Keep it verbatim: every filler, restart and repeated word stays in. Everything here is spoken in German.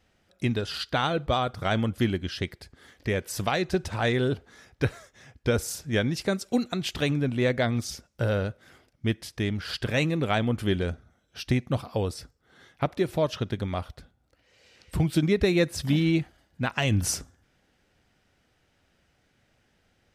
in das Stahlbad Raimund Wille geschickt. Der zweite Teil des ja nicht ganz unanstrengenden Lehrgangs äh, mit dem strengen Raimund Wille steht noch aus. Habt ihr Fortschritte gemacht? Funktioniert der jetzt wie eine Eins?